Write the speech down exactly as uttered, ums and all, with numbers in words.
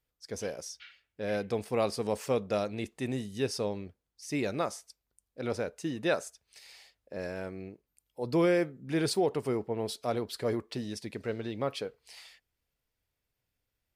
ska sägas. De får alltså vara födda nittionio som senast. Eller vad säger jag, tidigast. Um, och då är, blir det svårt att få ihop om de allihop ska ha gjort tio stycken Premier League-matcher.